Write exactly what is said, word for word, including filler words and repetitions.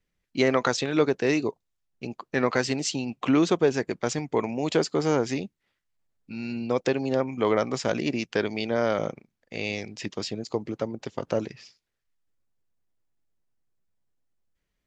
Y en ocasiones lo que te digo, en, en ocasiones incluso pese a que pasen por muchas cosas así, no terminan logrando salir y terminan en situaciones completamente fatales.